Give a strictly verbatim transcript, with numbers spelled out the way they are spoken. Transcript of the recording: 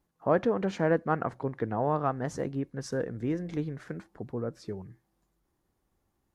Heute unterscheidet man aufgrund genauerer Messergebnisse im Wesentlichen fünf Populationen.